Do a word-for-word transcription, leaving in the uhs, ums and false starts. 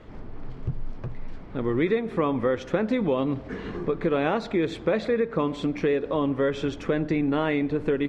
Now we're reading from verse twenty-one, but could I ask you especially to concentrate on verses twenty-nine to thirty-four?